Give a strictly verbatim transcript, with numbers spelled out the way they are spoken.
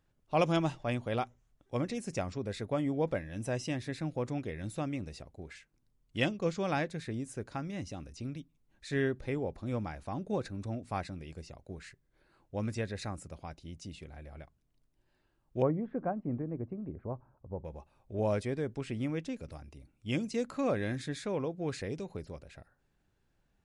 好了，朋友们，欢迎回来。我们这次讲述的是关于我本人在现实生活中给人算命的小故事。严格说来，这是一次看面相的经历，是陪我朋友买房过程中发生的一个小故事。我们接着上次的话题继续来聊聊。我于是赶紧对那个经理说，不不不，我绝对不是因为这个断定，迎接客人是售楼部谁都会做的事儿。